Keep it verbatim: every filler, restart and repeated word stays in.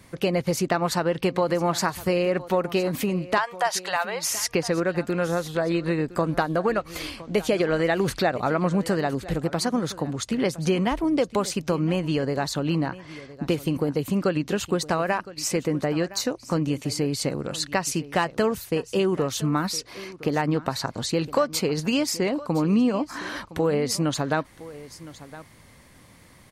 porque necesitamos saber qué podemos hacer, porque, en fin, tantas claves que seguro que tú nos vas a ir contando. Bueno, decía yo lo de la luz, claro, hablamos mucho de la luz, pero ¿qué pasa con los combustibles? Llenar un depósito medio de gasolina de cincuenta y cinco litros cuesta ahora setenta y ocho con dieciséis euros, casi catorce euros más que el año pasado. Si el coche es diésel, como el mío, pues nos saldrá...